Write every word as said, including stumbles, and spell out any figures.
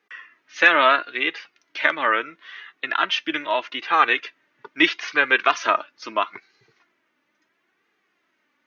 Sarah rät Cameron, in Anspielung auf Titanic, nichts mehr mit Wasser zu machen.